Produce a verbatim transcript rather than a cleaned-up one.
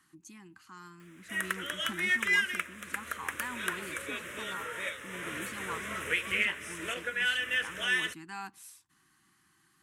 健康，说明可能是我水平比较好，但我也确实看到，嗯，有一些网友分享过一些故事，然后我觉得。